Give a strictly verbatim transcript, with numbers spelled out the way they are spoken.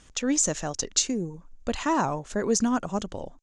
Teresa felt it too, but how, for it was not audible.